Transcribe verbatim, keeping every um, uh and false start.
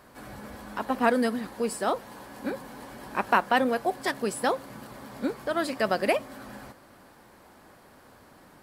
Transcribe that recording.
아빠 바른 왜 잡고 있어? 응? 아빠 안 바른 거야 꼭 잡고 있어? 응? 떨어질까봐 그래?